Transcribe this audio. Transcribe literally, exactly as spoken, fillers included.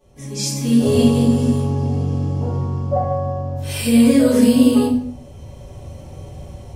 Eu vi